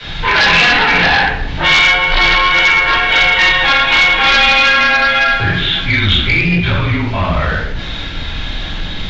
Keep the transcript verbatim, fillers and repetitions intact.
This is A W R.